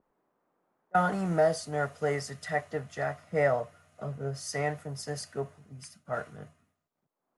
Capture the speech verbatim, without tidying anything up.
Johnny Messner plays Detective Jack Hale of the San Francisco Police Department.